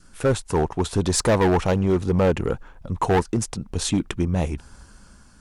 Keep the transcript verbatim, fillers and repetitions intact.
First thought was to discover what I knew of the murderer, and cause instant pursuit to be made.